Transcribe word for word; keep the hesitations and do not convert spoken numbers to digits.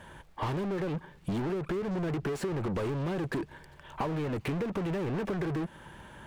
ஆனா மேடம், இவ்வளவு பேரு முன்னாடி பேச எனக்கு பயமா இருக்கு. அவங்க என்ன கிண்டல் பண்ணினா என்ன பண்றது?